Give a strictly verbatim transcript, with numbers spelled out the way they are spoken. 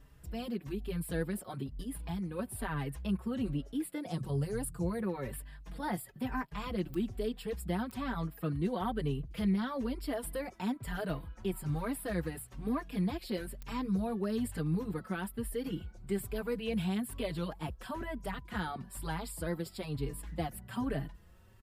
Expanded weekend service on the east and north sides, including the Eastern and Polaris corridors. Plus, there are added weekday trips downtown from New Albany, Canal, Winchester, and Tuttle. It's more service, more connections, and more ways to move across the city. Discover the enhanced schedule at coda dot com slash service changes. That's Coda.